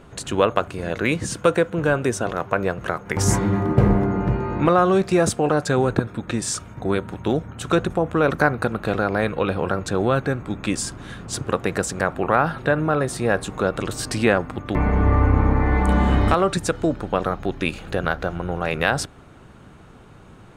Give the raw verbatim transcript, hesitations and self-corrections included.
dijual pagi hari sebagai pengganti sarapan yang praktis. Melalui diaspora Jawa dan Bugis, kue putu juga dipopulerkan ke negara lain oleh orang Jawa dan Bugis, seperti ke Singapura dan Malaysia juga tersedia putu. Kalau dicepu berwarna putih dan ada menu lainnya